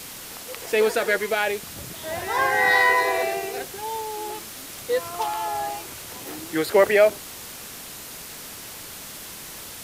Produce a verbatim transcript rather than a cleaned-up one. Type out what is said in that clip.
Say what's up, everybody. Hey. Let's go. It's cold. You a Scorpio?